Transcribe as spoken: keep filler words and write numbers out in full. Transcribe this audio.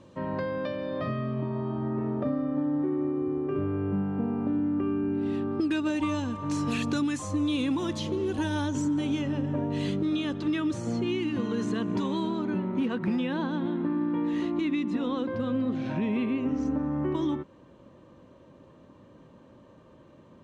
Говорят, что мы с ним очень разные, нет в нем силы, задора и огня, и ведет он жизнь полу